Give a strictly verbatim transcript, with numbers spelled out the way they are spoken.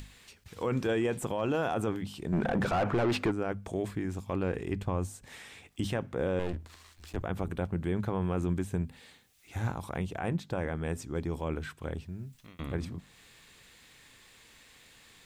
Und äh, jetzt Rolle, also ich, in Greipel habe ich gesagt, Profis, Rolle, Ethos. Ich habe äh, ich hab einfach gedacht, mit wem kann man mal so ein bisschen, ja, auch eigentlich einsteigermäßig über die Rolle sprechen. Mhm. Weil ich